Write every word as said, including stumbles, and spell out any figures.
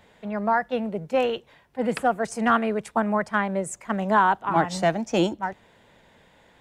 And you're marking the date for the Silver Tsunami, which one more time is coming up on March seventeenth. March